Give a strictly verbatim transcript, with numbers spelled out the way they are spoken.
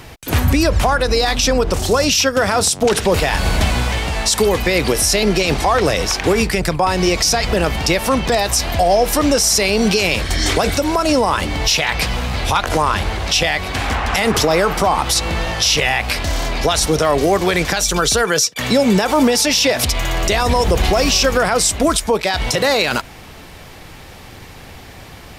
Be a part of the action with the Play Sugar House Sportsbook app. Score big with same-game parlays, where you can combine the excitement of different bets all from the same game. Like the money line, check. Puck line, check. And player props, check. Plus, with our award-winning customer service, you'll never miss a shift. Download the Play Sugar House Sportsbook app today on